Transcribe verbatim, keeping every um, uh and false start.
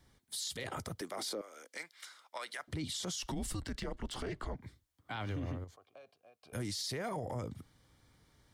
svært, og det var så... Ikke? Og jeg blev så skuffet, da Diablo tre kom. Ja, det var jo at, at, Og især over...